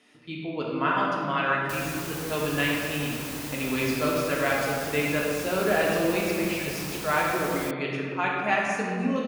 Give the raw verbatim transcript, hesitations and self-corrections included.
People with mild to moderate cases of COVID nineteen. Anyways, folks, that wraps up today's episode. As always, make sure to subscribe wherever you get your podcasts, and we look